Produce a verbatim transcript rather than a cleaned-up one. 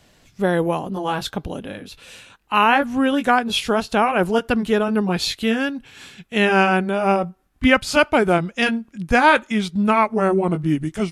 very well in the last couple of days. I've really gotten stressed out. I've let them get under my skin and uh, be upset by them. And that is not where I want to be, because